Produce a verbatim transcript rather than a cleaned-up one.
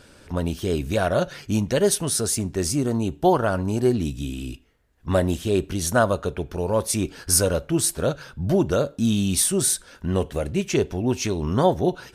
Манихей вяра интересно са синтезирани по-ранни религии. Манихей признава като пророци Заратустра, Буда и Исус, но твърди, че е получил ново